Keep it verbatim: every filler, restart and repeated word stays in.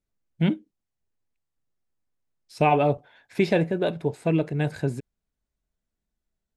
م? صعب قوي. في شركات بقى بتوفر لك انها تخزن